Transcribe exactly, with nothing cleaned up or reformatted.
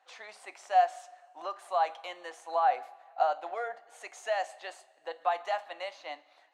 true success looks like in this life. Uh, the word success, just that by definition,